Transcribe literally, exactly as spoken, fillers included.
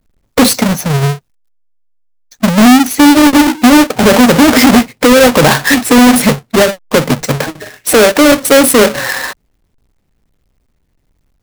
どうしてもその、男性の親子だ、今度僕じゃない、親子だ。すいません。親子って言っちゃった。そうだ、そうそう。